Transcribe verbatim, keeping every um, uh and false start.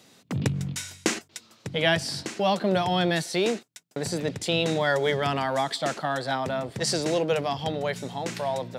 Hey guys, welcome to O M S C. This is the team where we run our Rockstar cars out of. This is a little bit of a home away from home for all of the